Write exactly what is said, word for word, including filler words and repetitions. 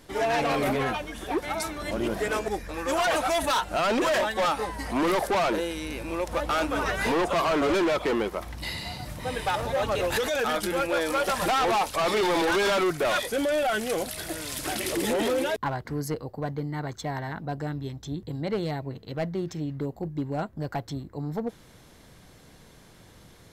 Iwayo kova. Ande. Mulokwan. Eh, mulokwa ando. Mulokwa ando nene akemeka. Abatuuze okubadde n'abakyala bagambye nti emmere yaabwe ebadde yitiridde okubbibwa nga kati omuvubuka